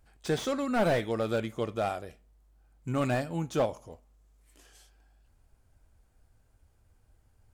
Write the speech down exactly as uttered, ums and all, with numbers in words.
C'è solo una regola da ricordare: non è un gioco.